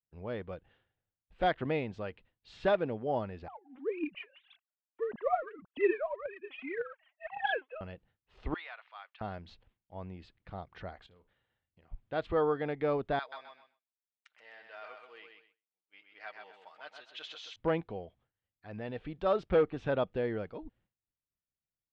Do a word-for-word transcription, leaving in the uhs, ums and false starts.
way. But the fact remains, like, seven to one is outrageous. For a driver who did it already this year and has done it three out of five times on these comp tracks. So, you know, that's where we're going to go with that one. And uh, hopefully we, we have a little fun. That's it's just a sprinkle. And then if he does poke his head up there, you're like, oh,